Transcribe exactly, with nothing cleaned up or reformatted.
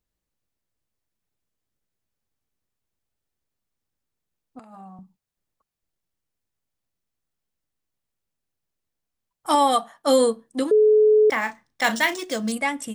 Ờ. Ờ, ừ, đúng cả cảm giác như kiểu mình đang chỉ